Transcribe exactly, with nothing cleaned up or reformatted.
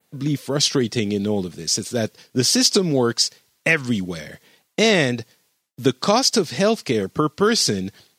frustrating in all of this. It's that the system works everywhere, and the cost of healthcare per person